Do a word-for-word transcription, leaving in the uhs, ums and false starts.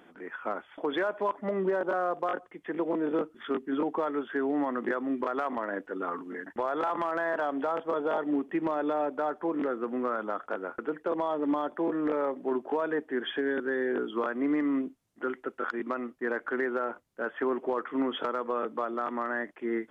خاص خو زیات وخت مونږ بیا دا بات کې چې لغونه سو پزو کالو سه ومنو بیا مونږ بالا مانه ته لاړو بالا مانه رامداس بازار موتی مالا دا ټول زموږ علاقه ده دلته ما ما ټول بړکواله تیر شوی د ځواني مم دلته تقریبا تیر کړی دا د سیول کوارټرونو سره بالا مانه کې